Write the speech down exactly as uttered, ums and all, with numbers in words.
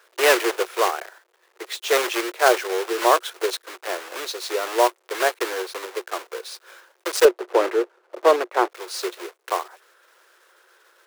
He entered the flyer, exchanging casual remarks with his companions as he unlocked the mechanism of the compass and set the pointer upon the capital city of Parth.